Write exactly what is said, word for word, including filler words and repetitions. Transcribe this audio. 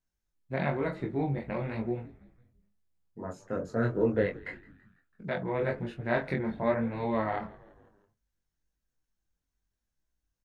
لا أنا بقول لك هجومي، إحنا قلنا هجومي. بس سنة تقول باك. لا بقول لك مش متأكد من حوار إن هو